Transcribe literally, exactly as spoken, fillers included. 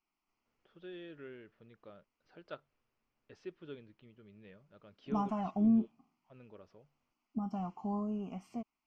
소재를 보니까 살짝 에스에프적인 느낌이 좀 있네요. 약간 기억을 맞아요. 엄, 하는 거라서. 맞아요. 거의 에스에프